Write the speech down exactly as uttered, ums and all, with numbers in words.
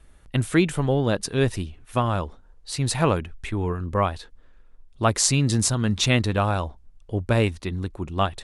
and freed from all that's earthy, vile, seems hallowed, pure and bright, like scenes in some enchanted isle, or bathed in liquid light.